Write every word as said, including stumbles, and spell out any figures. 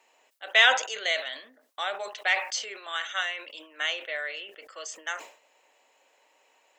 About eleven, I walked back to my home in Mayberry because nothing